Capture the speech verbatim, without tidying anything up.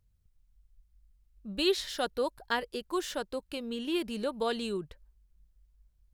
বিশ শতক আর একুশ শতককে মিলিয়ে দিল বলিউড